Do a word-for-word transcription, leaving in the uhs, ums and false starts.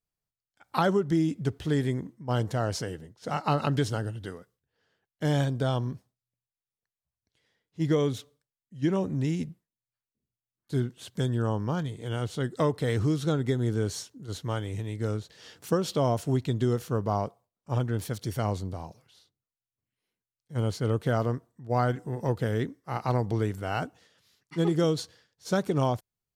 I would be depleting my entire savings. I, I'm just not going to do it. And um, he goes, you don't need to spend your own money. And I was like, okay, who's going to give me this this money? And he goes, first off, we can do it for about one hundred fifty thousand dollars. And I said, okay, I don't, why, okay, I, I don't believe that. Then he goes, second off,